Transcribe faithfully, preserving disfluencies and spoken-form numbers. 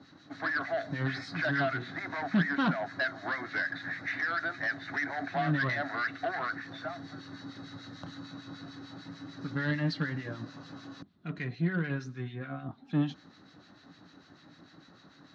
For your home. Check out Acebo for yourself at Rosex, Sheridan and Sweet Home Plaza, anyway. Amherst, or South. It's a very nice radio. Okay, here is the uh, finished